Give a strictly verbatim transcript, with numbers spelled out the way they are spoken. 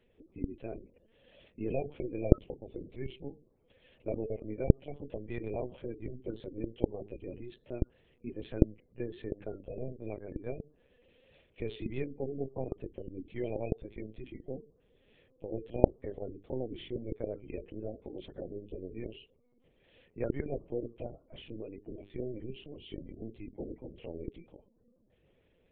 digital y el auge del antropocentrismo, la modernidad trajo también el auge de un pensamiento materialista y desencantador de la realidad, que si bien por una parte permitió el avance científico, por otra erradicó la visión de cada criatura como sacramento de Dios y abrió la puerta a su manipulación y uso sin ningún tipo de control ético.